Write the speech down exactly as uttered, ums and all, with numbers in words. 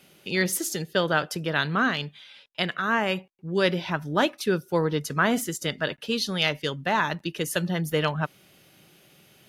your assistant filled out to get on mine. And I would have liked to have forwarded to my assistant, but occasionally I feel bad because sometimes they don't have